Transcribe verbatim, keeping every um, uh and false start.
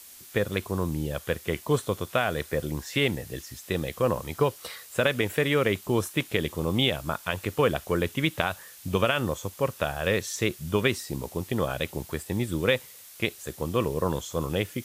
per l'economia, perché il costo totale per l'insieme del sistema economico sarebbe inferiore ai costi che l'economia, ma anche poi la collettività, dovranno sopportare se dovessimo continuare con queste misure che, secondo loro, non sono né efficaci